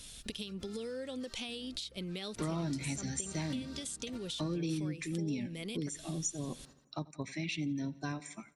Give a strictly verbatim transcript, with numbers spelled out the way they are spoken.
became blurred on the page and melted Braun into something son, indistinguishable Olin for a Junior full minute. Who is also a professional golfer.